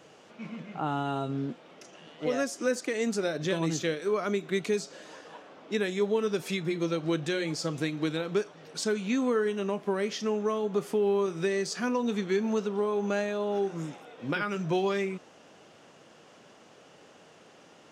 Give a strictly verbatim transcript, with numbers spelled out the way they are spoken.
Um, yeah. Well, let's let's get into that journey, Stuart. I mean, because you know you're one of the few people that were doing something with it. But so you were in an operational role before this. How long have you been with the Royal Mail, man and boy?